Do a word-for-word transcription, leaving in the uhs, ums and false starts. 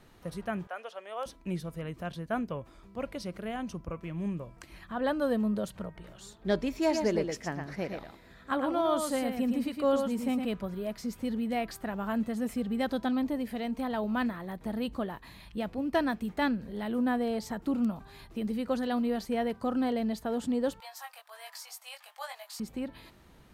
necesitan tantos amigos ni socializarse tanto, porque se crean su propio mundo. Hablando de mundos propios. Noticias, Noticias del, del extranjero. extranjero. Algunos eh, científicos, científicos dicen, dicen que podría existir vida extravagante, es decir, vida totalmente diferente a la humana, a la terrícola, y apuntan a Titán, la luna de Saturno. Científicos de la Universidad de Cornell en Estados Unidos piensan que puede existir, que pueden existir